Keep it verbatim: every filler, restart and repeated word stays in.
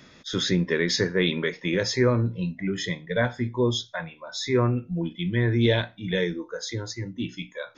Sus intereses de investigación incluyen gráficos, animación, multimedia y la educación científica.